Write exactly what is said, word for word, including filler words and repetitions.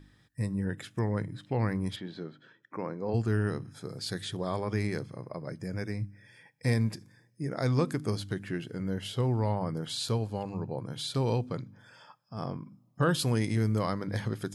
and you're exploring exploring issues of growing older, of uh, sexuality, of, of of identity, and you know, I look at those pictures and they're so raw and they're so vulnerable and they're so open. Um, personally, even though I'm an avid